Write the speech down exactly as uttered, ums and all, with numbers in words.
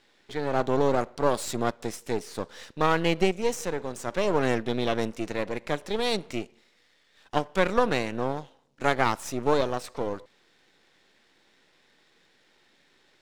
genera dolore al prossimo, a te stesso, ma ne devi essere consapevole nel duemilaventitré, perché altrimenti, o perlomeno, ragazzi, voi all'ascolto,